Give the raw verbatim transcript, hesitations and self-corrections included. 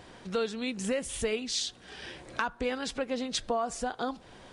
dois mil e dezesseis, apenas para que a gente possa ampliar